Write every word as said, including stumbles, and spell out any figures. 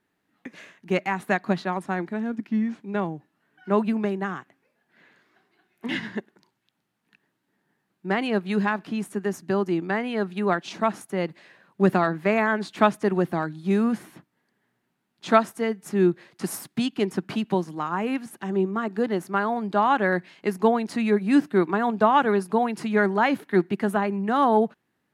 Get asked that question all the time. Can I have the keys? No. No, you may not. Many of you have keys to this building. Many of you are trusted with our vans, trusted with our youth, trusted to, to speak into people's lives. I mean, my goodness, my own daughter is going to your youth group. My own daughter is going to your life group because I know